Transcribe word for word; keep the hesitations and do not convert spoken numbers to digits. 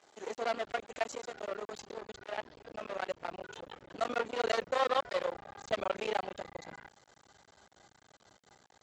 Eso dame practicar ciencia, pero luego si tengo que esperar no me vale para mucho. No me olvido del todo, pero se me olvidan muchas cosas.